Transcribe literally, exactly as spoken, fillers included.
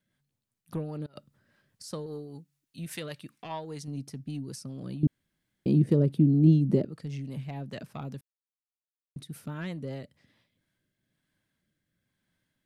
growing up. So you feel like you always need to be with someone. You, and you feel like you need that because you didn't have that father. To find that